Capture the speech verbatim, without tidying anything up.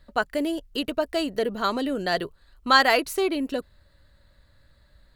పక్కనే ఇటుపక్క ఇద్దరు భామలు ఉన్నారు. మా రైట్ సైడ్ ఇంట్లో